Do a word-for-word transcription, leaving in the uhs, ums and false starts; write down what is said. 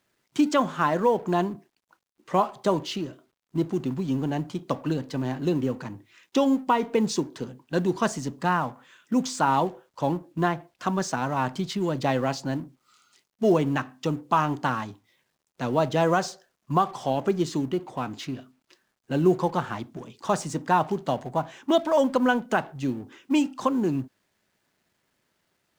ที่เจ้าหายโรคนั้นเพราะเจ้าเชื่อนี่พูดถึงผู้หญิงคนนั้นที่ตกเลือดใช่ไหมฮะเรื่องเดียวกันจงไปเป็นสุขเถิดแล้วดูข้อสี่สิบเก้าลูกสาวของนายธรรมสาราที่ชื่อว่าไยรัสนั้นป่วยหนักจนปางตายแต่ว่าไยรัสมาขอพระเยซูด้วยความเชื่อและลูกเขาก็หายป่วยข้อสี่สิบเก้าพูดต่อบอกว่าเมื่อพระองค์กำลังตรัสอยู่มีคนหนึ่ง